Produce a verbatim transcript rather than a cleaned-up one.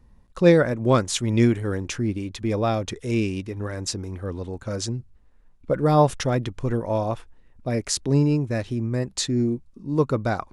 Claire at once renewed her entreaty to be allowed to aid in ransoming her little cousin, but Ralph tried to put her off by explaining that he meant to look about